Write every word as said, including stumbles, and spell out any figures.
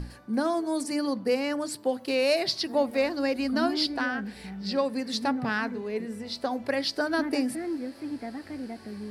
Não nos iludemos, porque este governo ele não está de ouvidos tapados. Eles estão prestando atenção.